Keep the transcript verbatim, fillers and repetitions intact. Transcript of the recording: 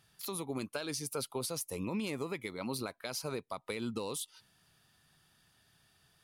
estos documentales y estas cosas, tengo miedo de que veamos La Casa de Papel dos